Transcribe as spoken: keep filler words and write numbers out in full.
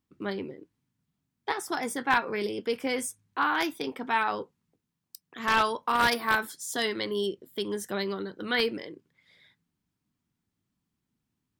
moment. That's what it's about, really, because I think about how I have so many things going on at the moment.